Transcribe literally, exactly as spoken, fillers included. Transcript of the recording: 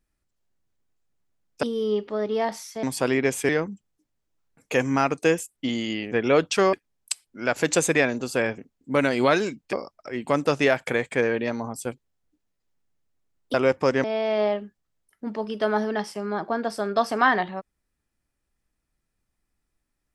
Sí, podría ser. Vamos a salir ese día, que es martes, y del ocho, las fechas serían entonces, bueno, igual, ¿y cuántos días crees que deberíamos hacer? Tal vez podríamos, ser un poquito más de una semana. ¿Cuántas son? Dos semanas.